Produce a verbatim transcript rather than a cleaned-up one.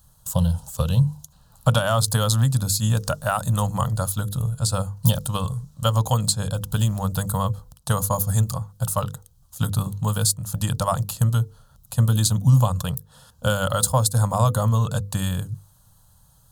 for det, ikke? Og der er også, det er også vigtigt at sige, at der er enormt mange, der er flygtet. Altså, ja. Du ved, hvad var grunden til, at Berlinmuren den kom op? Det var for at forhindre, at folk flygtede mod Vesten, fordi at der var en kæmpe, kæmpe ligesom udvandring. Uh, og jeg tror også, det har meget at gøre med, at det,